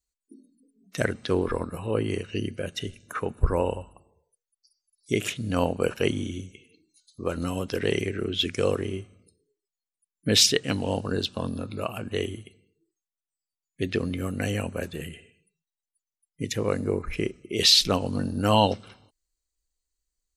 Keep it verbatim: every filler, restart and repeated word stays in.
در دورانهای غیبت کبرا یک نابغه‌ای و نادره روزگاری مثل امام رضوان الله علیه به دنیا نیامده. میتوان گفت که اسلام ناب